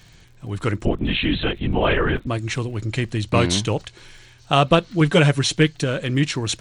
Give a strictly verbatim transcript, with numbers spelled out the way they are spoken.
We've got important issues uh, in my area, making sure that we can keep these boats mm-hmm. stopped. Uh, but we've got to have respect uh, and mutual respect